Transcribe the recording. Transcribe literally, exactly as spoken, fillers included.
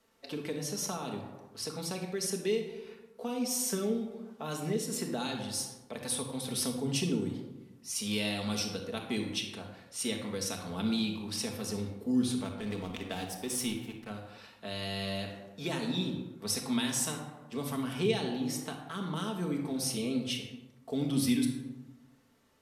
aquilo que é necessário. Você consegue perceber quais são as necessidades para que a sua construção continue. Se é uma ajuda terapêutica, se é conversar com um amigo, se é fazer um curso para aprender uma habilidade específica. É... E aí você começa, de uma forma realista, amável e consciente, conduzir os